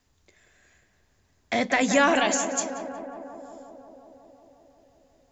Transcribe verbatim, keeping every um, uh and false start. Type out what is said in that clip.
это ярость